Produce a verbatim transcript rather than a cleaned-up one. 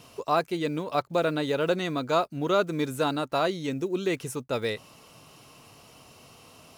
ಆಕೆಯನ್ನು ಅಕ್ಬರನ ಎರಡನೇ ಮಗ ಮುರಾದ್ ಮಿರ್ಜಾನ ತಾಯಿಯೆಂದು ಉಲ್ಲೇಖಿಸುತ್ತವೆ.